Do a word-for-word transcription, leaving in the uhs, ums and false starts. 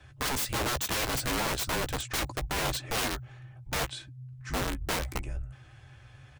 Pussy nuts ladies and wisely to stroke the boy's hair, but drew it back again.